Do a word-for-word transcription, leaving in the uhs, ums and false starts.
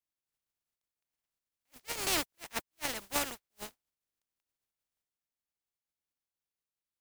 Evelia kple Apia le bɔlu ƒom.